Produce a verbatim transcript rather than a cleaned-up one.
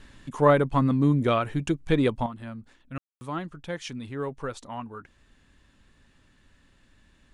He cried upon the moon god, who took pity upon him, and on divine protection the hero pressed onward.